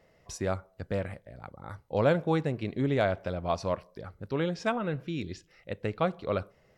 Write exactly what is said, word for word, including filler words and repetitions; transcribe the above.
lapsia ja perhe-elämää. Olen kuitenkin yliajattelevaa sorttia, ja tuli sellainen fiilis, ettei kaikki ole